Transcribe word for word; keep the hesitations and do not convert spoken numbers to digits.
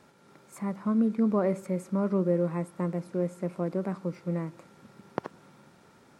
صدها میلیون با استثمار روبرو هستند و سوءاستفاده و خشونت.